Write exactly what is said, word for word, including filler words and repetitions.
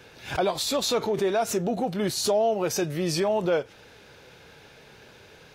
Alors sur ce côté-là, c'est beaucoup plus sombre, cette vision de...